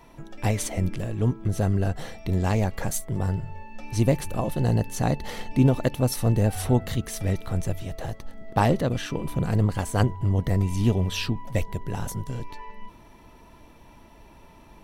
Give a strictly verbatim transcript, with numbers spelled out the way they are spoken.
Eishändler, Lumpensammler, den Leierkastenmann. Sie wächst auf in einer Zeit, die noch etwas von der Vorkriegswelt konserviert hat, bald aber schon von einem rasanten Modernisierungsschub weggeblasen wird.